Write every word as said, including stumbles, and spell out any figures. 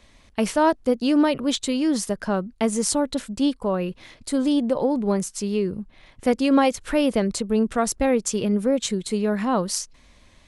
I thought that you might wish to use the cub as a sort of decoy to lead the old ones to you, that you might pray them to bring prosperity and virtue to your house.